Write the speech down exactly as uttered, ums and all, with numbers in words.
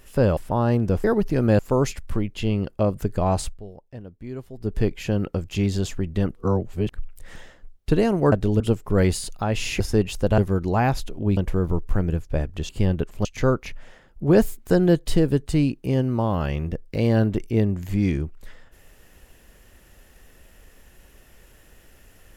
fell. Find the share with you a first preaching of the gospel and a beautiful depiction of Jesus' redemptive. Today on Word Delivers of Grace, I share a message that I delivered last week at River Primitive Baptist Candidate Flint Church with the Nativity in mind and in view.